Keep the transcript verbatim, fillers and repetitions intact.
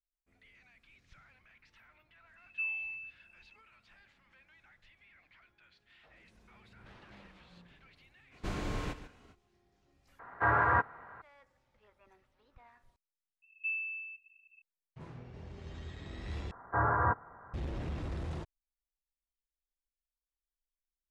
Die Energie zu einem externen Generator um. Es würde uns helfen, wenn du ihn aktivieren könntest. Er ist außerhalb des Schiffes durch die nächste... Wir sehen uns wieder.